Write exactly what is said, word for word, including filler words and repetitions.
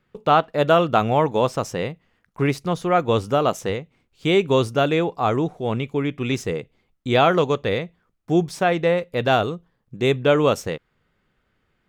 তাত এডাল ডাঙৰ গছ আছে, কৃষ্ণচূড়া গছডাল আছে, সেই গছডালেও আৰু শুৱনি কৰি তুলিছে। ইয়াৰ লগতে পূব ছাইডে এডাল দেৱদাৰু আছে।